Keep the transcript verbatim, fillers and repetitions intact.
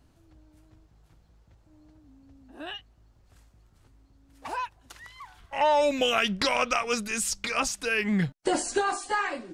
Oh my god, that was disgusting! Disgusting!